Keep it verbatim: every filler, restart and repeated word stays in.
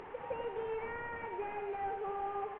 जल हो